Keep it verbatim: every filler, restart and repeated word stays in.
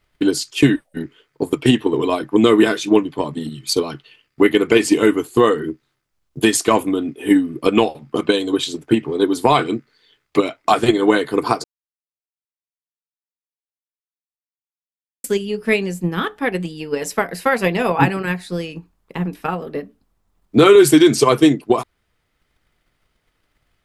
queue of the people that were like, well, no, we actually want to be part of the E U. So, like, we're going to basically overthrow this government who are not obeying the wishes of the people. And it was violent, but I think in a way it kind of had to. Ukraine is not part of the E U, as far as far as I know. I don't actually, I haven't followed it. No, no, they didn't. So I think what